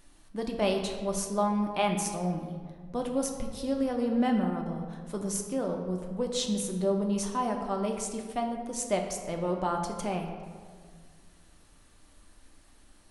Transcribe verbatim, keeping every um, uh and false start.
The debate was long and stormy, but was peculiarly memorable for the skill with which Mister Daubeny's higher colleagues defended the steps they were about to take.